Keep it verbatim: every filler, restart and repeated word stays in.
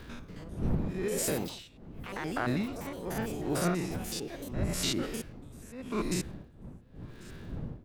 Ali